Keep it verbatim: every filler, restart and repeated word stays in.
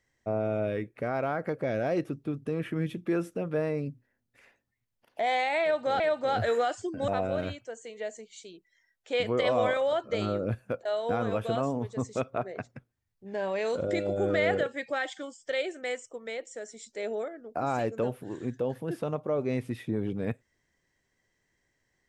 Ai, caraca, cara. Aí, tu, tu tem os filmes de peso também, hein? É, eu, go eu, go eu gosto muito, Ah, favorito, assim, de assistir. Porque vou, terror ó, eu odeio. ah, ah, Então, não eu gosta gosto não? muito de assistir comédia. Não, eu fico com medo, eu fico acho que uns três meses com medo se eu assistir terror, não Ah, consigo, então, não. fu- então funciona pra alguém esses filmes, né?